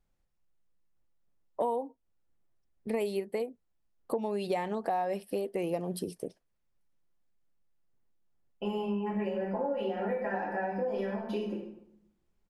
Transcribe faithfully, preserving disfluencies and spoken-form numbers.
O reírte como villano cada vez que te digan un chiste. Eh, reírme como villano que cada, cada vez que me digan un chiste.